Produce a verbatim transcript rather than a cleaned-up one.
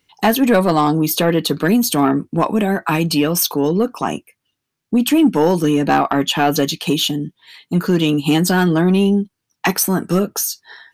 As we drove along, we started to brainstorm what would our ideal school look like. We dreamed boldly about our child's education, including hands-on learning, excellent books,